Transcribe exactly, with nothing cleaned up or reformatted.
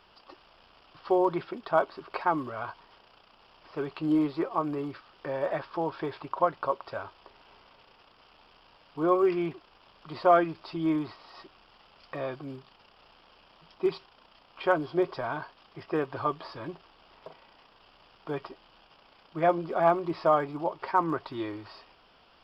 four different types of camera, so we can use it on the uh, F four fifty quadcopter. We already decided to use um, this transmitter instead of the Hubsan, but we haven't I haven't decided what camera to use.